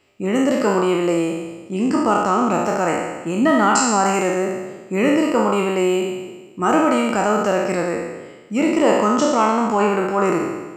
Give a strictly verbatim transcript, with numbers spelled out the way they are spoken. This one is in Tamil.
எழுந்திருக்க முடியவில்லையே. எங்கு பார்த்தாலும் இரத்தக்கரை. என்ன நாற்றம் மாறுகிறது. எழுந்திருக்க முடியவில்லையே. மறுபடியும் கதவு திறக்கிறது. இருக்கிற கொஞ்சம் பிராணமும் போய்விடும் போல் இருக்கு.